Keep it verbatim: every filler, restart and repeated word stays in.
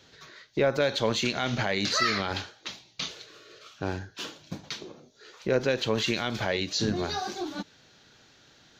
要再重新安排一次吗？啊，要再重新安排一次吗？